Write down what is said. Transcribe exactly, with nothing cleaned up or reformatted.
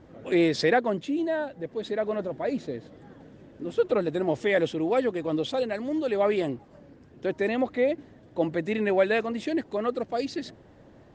Eh, será con China, después será con otros países. Nosotros le tenemos fe a los uruguayos que cuando salen al mundo le va bien. Entonces tenemos que competir en igualdad de condiciones con otros países